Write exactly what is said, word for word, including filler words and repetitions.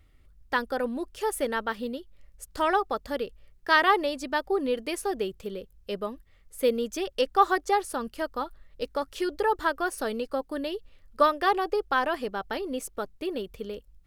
ତାଙ୍କର ମୁଖ୍ୟ ସେନାବାହିନୀ ସ୍ଥଳପଥରେ କାରା ନେଇଯିବାକୁ ନିର୍ଦ୍ଦେଶ ଦେଇଥିଲେ ଏବଂ ସେ ନିଜେ ଏକ ହଜାର ସଂଖ୍ୟକ ଏକ କ୍ଷୁଦ୍ର ଭାଗ ସୈନିକକୁ ନେଇ ଗଙ୍ଗାନଦୀ ପାର ହେବାପାଇଁ ନିଷ୍ପତ୍ତି ନେଇଥିଲେ ।